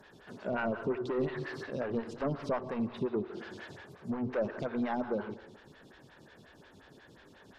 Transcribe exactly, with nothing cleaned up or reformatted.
uh, porque a gente não só tem tido muita caminhada